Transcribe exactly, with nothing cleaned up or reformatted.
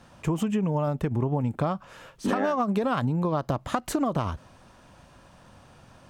조수진 의원한테 물어보니까 상하 관계는 아닌 것 같다. 파트너다.